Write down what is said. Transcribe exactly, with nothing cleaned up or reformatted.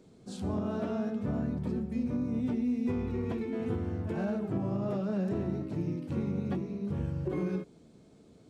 That's what I'd like to be at Waikiki with